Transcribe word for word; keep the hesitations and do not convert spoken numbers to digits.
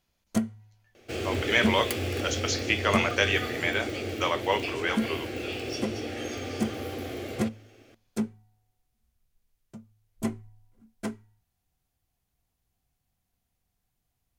El primer bloc especifica la matèria primera de la qual prové el producte.